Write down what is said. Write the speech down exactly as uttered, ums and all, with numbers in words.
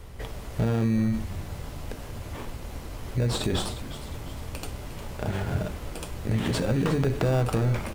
Um, let's just uh, make this a little bit darker.